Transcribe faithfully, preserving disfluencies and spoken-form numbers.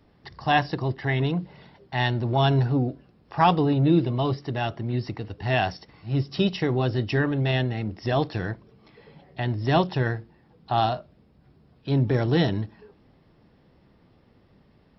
classical training and the one who probably knew the most about the music of the past. His teacher was a German man named Zelter, and Zelter uh, in Berlin